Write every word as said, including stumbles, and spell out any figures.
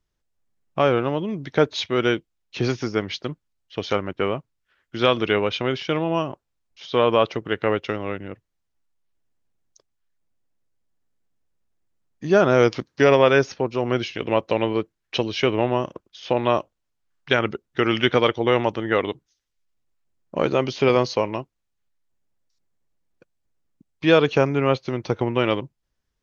Hayır oynamadım. Birkaç böyle kesit izlemiştim sosyal medyada. Güzel duruyor. Başlamayı düşünüyorum ama şu sıra daha çok rekabetçi oyunlar oynuyorum. Yani evet bir aralar e-sporcu olmayı düşünüyordum. Hatta ona da çalışıyordum ama sonra yani görüldüğü kadar kolay olmadığını gördüm. O yüzden bir süreden sonra bir ara kendi üniversitemin takımında oynadım.